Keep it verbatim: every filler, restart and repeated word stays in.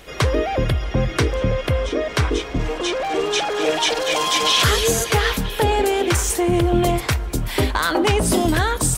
Hot stuff, baby, be silly. I need some hot stuff.